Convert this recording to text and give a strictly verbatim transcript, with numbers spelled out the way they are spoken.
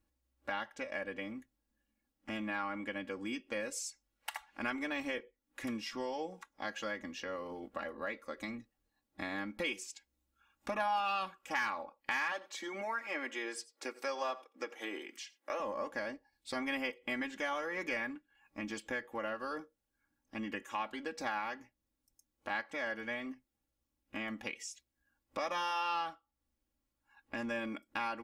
back to editing, and now I'm going to delete this, and I'm going to hit Control, actually I can show by right-clicking, and paste. Ta-da! Cow. Add two more images to fill up the page. Oh, okay. So I'm going to hit Image Gallery again, and just pick whatever. I need to copy the tag, back to editing, and paste. Ta-da! And then add